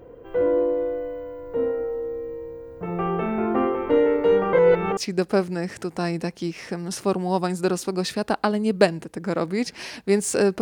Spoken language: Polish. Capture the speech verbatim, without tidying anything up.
Do pewnych tutaj takich sformułowań z dorosłego świata, ale nie będę tego robić, więc